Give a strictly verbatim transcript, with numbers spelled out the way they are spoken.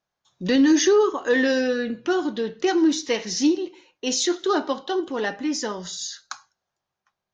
De nos jours, le port de Termunterzijl est surtout important pour la plaisance.